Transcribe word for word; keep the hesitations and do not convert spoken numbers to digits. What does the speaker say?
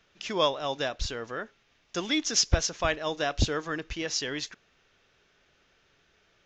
Q L L D A P server deletes a specified L D A P server in a P S series group.